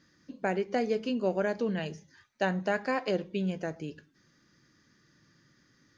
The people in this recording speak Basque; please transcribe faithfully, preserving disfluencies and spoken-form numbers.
Ni pareta haiekin gogoratu naiz, tantaka erpinetatik.